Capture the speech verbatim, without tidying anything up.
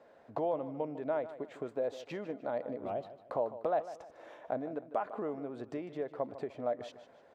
go on a Monday night, which was their student night, and it was right. called Blessed. And in the back room, there was a D J competition, like a